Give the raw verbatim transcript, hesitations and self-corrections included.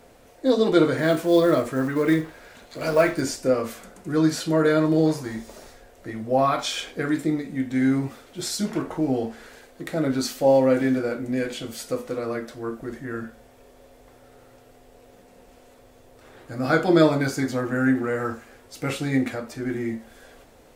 You know, a little bit of a handful. They're not for everybody, but I like this stuff. Really smart animals. They they watch everything that you do. Just super cool. They kind of just fall right into that niche of stuff that I like to work with here. And the hypomelanistics are very rare, especially in captivity.